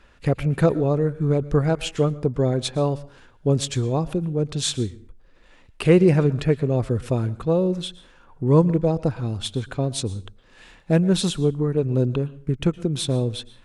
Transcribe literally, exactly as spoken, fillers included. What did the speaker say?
Captain Cutwater, who had perhaps drunk the bride's health once too often, went to sleep. Katy, having taken off her fine clothes, roamed about the house disconsolate, and Missus Woodward and Linda betook themselves